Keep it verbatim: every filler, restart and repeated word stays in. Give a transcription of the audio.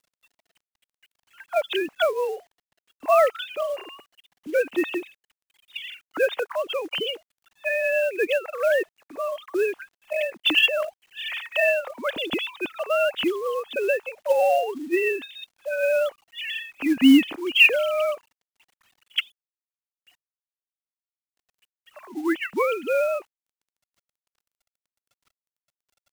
Which was that?